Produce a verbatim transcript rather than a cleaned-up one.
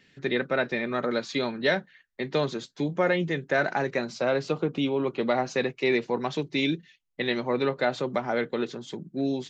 anterior para tener una relación, ¿ya? Entonces, tú para intentar alcanzar ese objetivo, lo que vas a hacer es que de forma sutil, en el mejor de los casos, vas a ver cuáles son sus gustos,